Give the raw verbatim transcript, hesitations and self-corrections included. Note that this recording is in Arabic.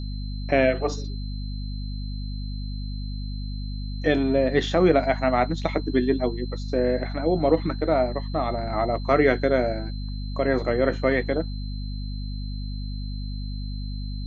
آه بص، ال- الشوي لا، احنا ما قعدناش لحد بالليل قوي، بس آه، احنا اول ما رحنا كده رحنا على على قرية كده، قرية صغيرة شوية كده.